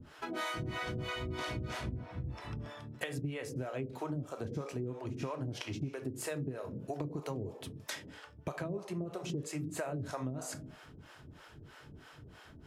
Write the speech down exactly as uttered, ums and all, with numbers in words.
אס בי אס והרי עדכון חדשות ליום ראשון השלישי בדצמבר ובכותרות. פקע אולטימטום שהציב צה"ל לחמאס